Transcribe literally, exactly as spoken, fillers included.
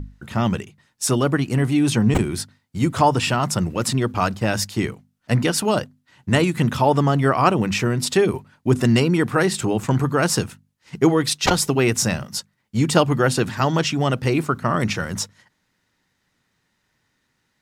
or comedy, celebrity interviews or news, you call the shots on what's in your podcast queue. And guess what? Now you can call them on your auto insurance too with the Name Your Price tool from Progressive. It works just the way it sounds. You tell Progressive how much you want to pay for car insurance,